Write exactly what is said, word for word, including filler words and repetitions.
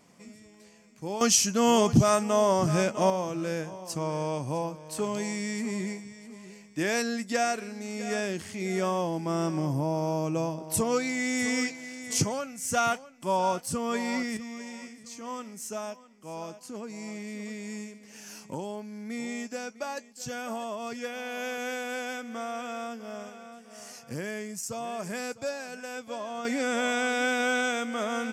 پشت و پناه آل طه تویی، دلگرمی خیامم حالا تویی، چون سقا تویی، چون سقا تویی، امید بچه های من، ای صاحب لوای من.